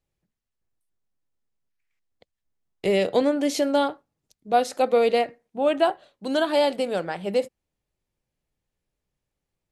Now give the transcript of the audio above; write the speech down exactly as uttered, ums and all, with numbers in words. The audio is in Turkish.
Ee, onun dışında başka böyle, bu arada bunları hayal demiyorum ben. Hedef